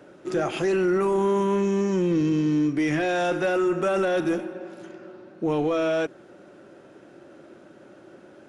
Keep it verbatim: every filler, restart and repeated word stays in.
حل بهذا البلد ووالد